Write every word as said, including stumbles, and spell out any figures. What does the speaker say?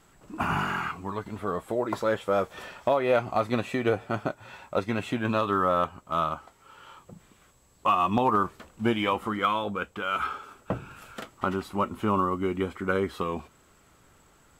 We're looking for a forty slash five. Oh yeah, I was gonna shoot a I was gonna shoot another uh, uh, uh, motor video for y'all, but uh, I just wasn't feeling real good yesterday, so